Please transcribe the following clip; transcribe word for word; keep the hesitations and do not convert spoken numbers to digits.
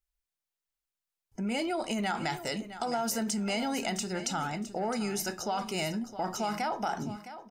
The manual in-out method allows them to manually enter their time or use the clock in or clock out button.